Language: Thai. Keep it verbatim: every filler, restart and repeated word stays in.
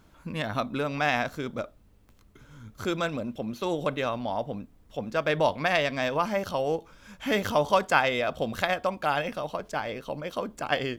เนี่ยครับเรื่องแม่คือแบบคือมันเหมือนผมสู้คนเดียวหมอผมผมจะไปบอกแม่ยังไงว่าให้เขาให้เขาเข้าใจอ่ะผมแค่ต้องการให้เขาเข้าใจเขาไม่เข้าใจ